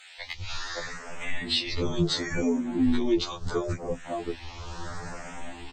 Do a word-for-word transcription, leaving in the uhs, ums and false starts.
And she's going to go into a building.